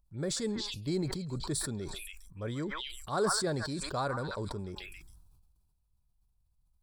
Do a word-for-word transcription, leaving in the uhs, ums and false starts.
Machine దీనికి గుర్తిస్తుంది మరియు ఆలస్యానికి కారణం అవుతుంది.